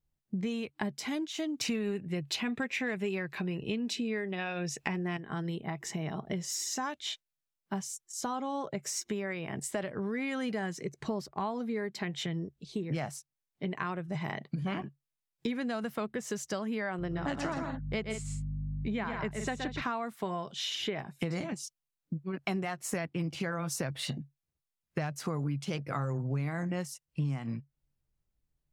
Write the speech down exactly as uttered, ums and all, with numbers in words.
the attention to the temperature of the air coming into your nose and then on the exhale is such a subtle experience that it really does. It pulls all of your attention here. Yes. And out of the head. Mm-hmm. Even though the focus is still here on the nose. That's right. It's, it's yeah, yeah, it's, it's such, such a powerful shift. It is. And that's that interoception. That's where we take our awareness in.